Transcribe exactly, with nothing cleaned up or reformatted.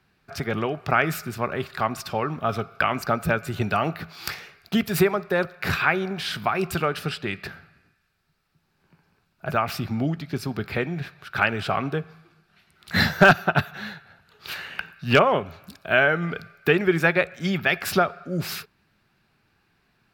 Lobpreis, das war echt ganz toll, also ganz, ganz herzlichen Dank. Gibt es jemanden, der kein Schweizerdeutsch versteht? Er darf sich mutig dazu bekennen, ist keine Schande. Ja, ähm, dann würde ich sagen, ich wechsle auf